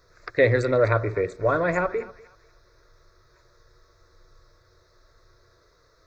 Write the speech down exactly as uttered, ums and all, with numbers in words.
Okay, here's another happy face. Why am I happy?